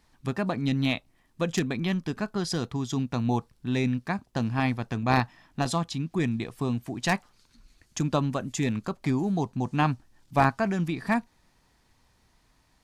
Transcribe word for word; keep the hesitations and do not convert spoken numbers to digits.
Với các bệnh nhân nhẹ, vận chuyển bệnh nhân từ các cơ sở thu dung tầng một lên các tầng hai và tầng ba là do chính quyền địa phương phụ trách. Trung tâm vận chuyển cấp cứu một một năm và các đơn vị khác